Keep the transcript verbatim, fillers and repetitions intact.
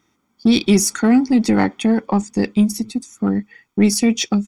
He is currently director of the Institute for Research of